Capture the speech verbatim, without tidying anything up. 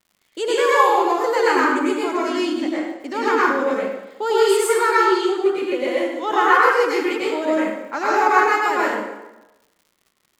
இன்னும் உங்க முகத்தை நான் முடிக்க போறதே இல்லை. இதோ நான் போறேன், போய் சிவகாமியை கூட்டிட்டு ஒரு ராஜ வீட்டுக்கு போறேன். அதாவது